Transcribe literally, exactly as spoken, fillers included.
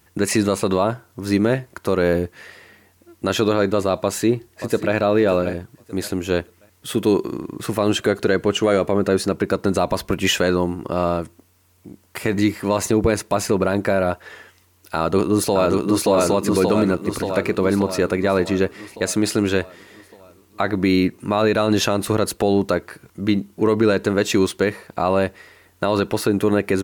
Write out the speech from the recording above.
dvetisícdvadsaťdva v zime, ktoré naši odohrali dva zápasy. Sice prehrali, ale myslím, že sú tu sú fanúšikovia, ktoré počúvajú a pamätajú si napríklad ten zápas proti Švédom, a keď ich vlastne úplne spasil brankár a, a do, doslova, do, doslova Slováci boli dominantní proti takéto veľmoci a tak ďalej. Čiže ja si myslím, že ak by mali reálne šancu hrať spolu, tak by urobili aj ten väčší úspech, ale naozaj posledný turnaj, keď